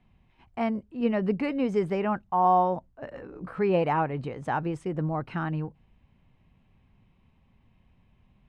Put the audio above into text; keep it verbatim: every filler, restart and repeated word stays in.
And, you know, the good news is they don't all uh, create outages. Obviously, the more county